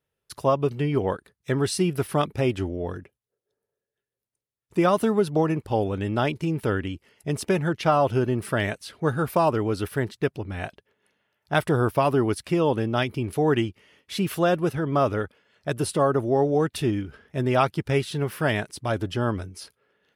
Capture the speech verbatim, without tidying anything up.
Club of New York and received the Front Page Award. The author was born in Poland in nineteen thirty and spent her childhood in France, where her father was a French diplomat. After her father was killed in nineteen forty, she fled with her mother at the start of World War Two and the occupation of France by the Germans.